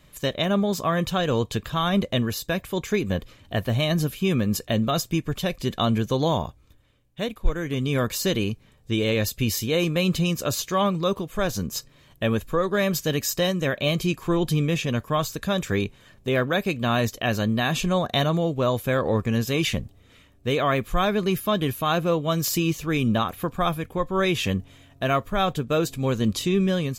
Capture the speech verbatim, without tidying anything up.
that animals are entitled to kind and respectful treatment at the hands of humans and must be protected under the law. Headquartered in New York City, the A S P C A maintains a strong local presence, and with programs that extend their anti-cruelty mission across the country, they are recognized as a national animal welfare organization. They are a privately funded five oh one c three not-for-profit corporation and are proud to boast more than two million